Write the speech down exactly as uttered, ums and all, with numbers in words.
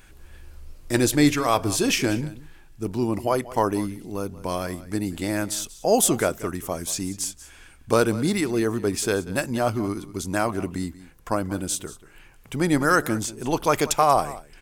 And as major opposition, the Blue and White Party, led by Benny Gantz, also got thirty-five seats, but immediately everybody said Netanyahu was now going to be prime minister. To many Americans, it looked like a tie.